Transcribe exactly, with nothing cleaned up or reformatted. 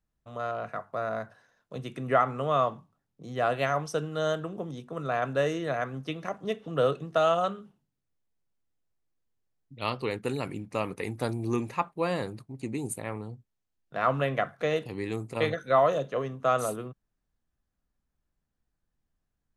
mà học à, quản trị kinh doanh đúng không? Bây giờ ra ông xin ờ, đúng công việc của mình làm đi, làm chân thấp nhất cũng được, intern. Đó, tôi đang tính làm intern mà tại intern lương thấp quá, tôi cũng chưa biết làm sao nữa. Là ông đang gặp cái Tại vì lương cái intern, rắc rối ở chỗ intern là lương